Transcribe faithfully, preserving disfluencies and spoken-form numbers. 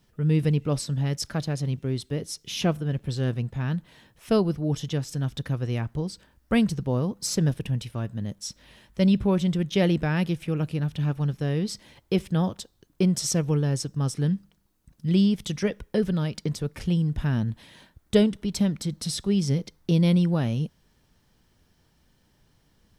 Remove any blossom heads, cut out any bruised bits, shove them in a preserving pan, fill with water just enough to cover the apples, bring to the boil, simmer for twenty-five minutes. Then you pour it into a jelly bag if you're lucky enough to have one of those. If not, into several layers of muslin. Leave to drip overnight into a clean pan. Don't be tempted to squeeze it in any way.